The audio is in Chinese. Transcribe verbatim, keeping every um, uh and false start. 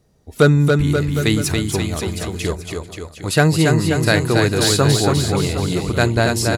分别非常重要的讲究。我相信在各位的生活里面，也不单单是